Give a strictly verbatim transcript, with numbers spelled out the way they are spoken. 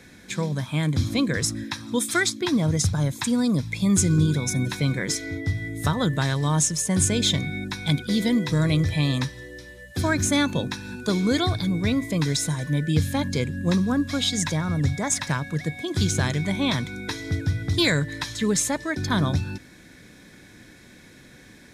Control the hand and fingers will first be noticed by a feeling of pins and needles in the fingers, followed by a loss of sensation and even burning pain. For example, the little and ring finger side may be affected when one pushes down on the desktop with the pinky side of the hand. Here, through a separate tunnel,